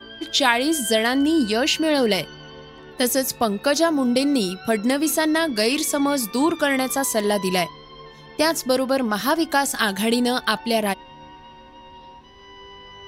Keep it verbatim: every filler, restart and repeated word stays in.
चाळीस जणांनी यश मिळवलंय. तसंच पंकजा मुंडेंनी फडणवीसांना गैरसमज दूर करण्याचा सल्ला दिलाय. त्याचबरोबर महाविकास आघाडीनं आपल्या